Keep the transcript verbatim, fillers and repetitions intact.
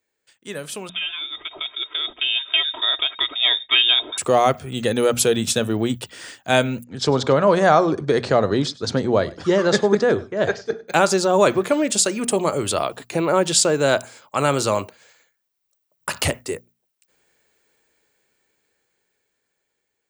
You know, if someone's subscribe, you get a new episode each and every week. Um, someone's going, oh yeah, I'll, a bit of Keanu Reeves, let's make you wait. Yeah, that's what we do. Yeah, as is our way. But can we just say, you were talking about Ozark? Can I just say that on Amazon, I kept it.